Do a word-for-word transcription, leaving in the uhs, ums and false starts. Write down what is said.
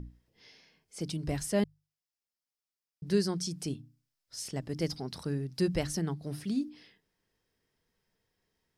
C'est une personne, deux entités. Cela peut être entre deux personnes en conflit,